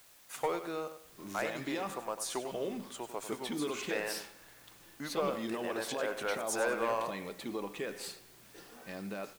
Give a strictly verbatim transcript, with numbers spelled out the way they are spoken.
Folge einige Informationen zur Verfügung zu stellen über den N H L Draft selber.